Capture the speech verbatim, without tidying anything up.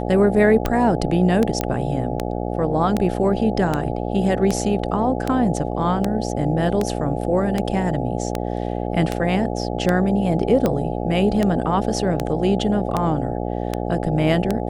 They were very proud to be noticed by him, for long before he died, he had received all kinds of honors and medals from foreign academies, and France, Germany, and Italy made him an officer of the Legion of Honor, a commander